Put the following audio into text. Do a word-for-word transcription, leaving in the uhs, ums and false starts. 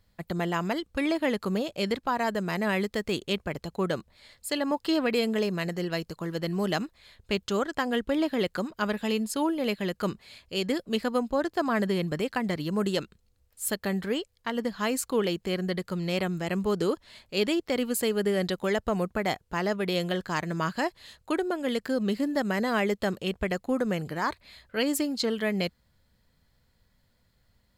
மட்டுமல்லாமல் பிள்ளைகளுக்குமே எதிர்பாராத மன அழுத்தத்தை ஏற்படுத்தக்கூடும். சில முக்கிய விடயங்களை மனதில் வைத்துக் கொள்வதன் மூலம் பெற்றோர் தங்கள் பிள்ளைகளுக்கும் அவர்களின் சூழ்நிலைகளுக்கும் எது மிகவும் பொருத்தமானது என்பதை கண்டறிய முடியும். செகண்டரி அல்லது ஹைஸ்கூலை தேர்ந்தெடுக்கும் நேரம் வரும்போது எதை தெரிவு செய்வது என்ற குழப்பம் உட்பட பல விடயங்கள் காரணமாக குடும்பங்களுக்கு மிகுந்த மன அழுத்தம் ஏற்படக்கூடும் என்கிறார் ரேசிங் சில்ட்ரன் நெட்